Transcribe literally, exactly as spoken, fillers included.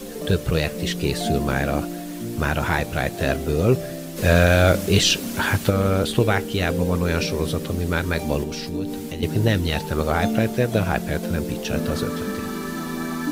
Több projekt is készül már a, már a Hypewriterből, és hát a Szlovákiában van olyan sorozat, ami már megvalósult. Egyébként nem nyerte meg a Hypewriter, de a Hypewriter nem pitchelte az ötletét.